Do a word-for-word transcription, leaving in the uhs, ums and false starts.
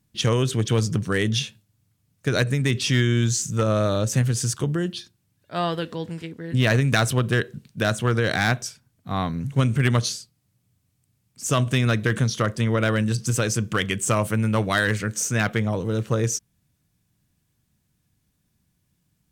chose, which was the bridge. Because I think they choose the San Francisco Bridge. Oh, the Golden Gate Bridge. Yeah, I think that's what they're that's where they're at. Um, when pretty much something like they're constructing or whatever and just decides to break itself and then the wires are snapping all over the place.